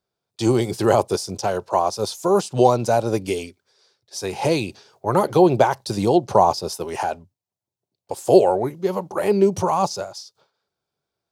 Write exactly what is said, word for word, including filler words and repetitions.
doing throughout this entire process. First ones out of the gate to say, hey, we're not going back to the old process that we had before. We have a brand new process.